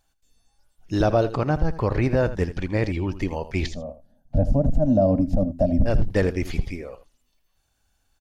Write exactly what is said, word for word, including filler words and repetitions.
La balconada corrida del primer y último piso refuerzan la horizontalidad del edificio.